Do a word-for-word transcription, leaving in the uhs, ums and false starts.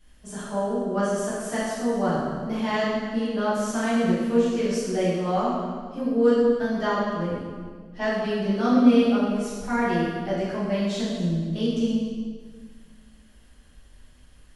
as a whole was a successful one, and had he not signed the fugitive slave law, he would undoubtedly have been the nominee of his party at the convention in eighteen